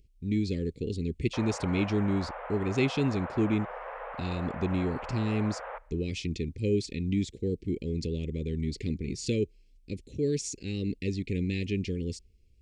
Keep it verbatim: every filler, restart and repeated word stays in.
news articles, and they're pitching this to major news organizations, including um, the New York Times, the Washington Post, and News Corp, who owns a lot of other news companies. So, of course, um, as you can imagine, journalists